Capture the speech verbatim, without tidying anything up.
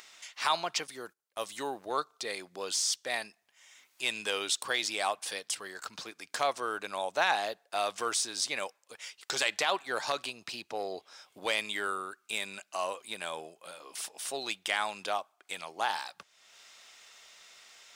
how much of your of your workday was spent in those crazy outfits where you're completely covered and all that, uh, versus, you know, because I doubt you're hugging people when you're in a, you know, uh, f- fully gowned up in a lab.